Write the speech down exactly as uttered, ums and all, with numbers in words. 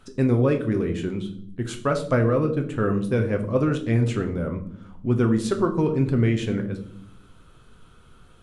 in the like relations, expressed by relative terms that have others answering them with a reciprocal intimation as